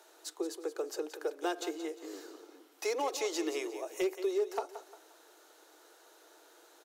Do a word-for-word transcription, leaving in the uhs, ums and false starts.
इसको इस पे कंसल्ट करना चाहिए। तीनों चीज नहीं हुआ। एक तो ये था